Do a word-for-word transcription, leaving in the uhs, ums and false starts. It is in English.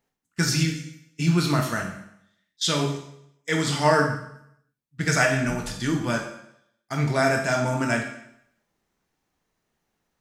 because he he was my friend. So it was hard because I didn't know what to do, but I'm glad at that moment I